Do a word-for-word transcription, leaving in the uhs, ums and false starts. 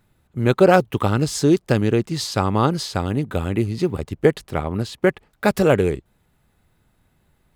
مےٚ کٔر اتھ دکانس سۭتۍ تعمیرٲتی سامان سانہِ گاڑِ ہٕنٛزِ وتہِ پیٹھ ترٛاونس پیٹھ کتھٕہ لڑٲیۍ۔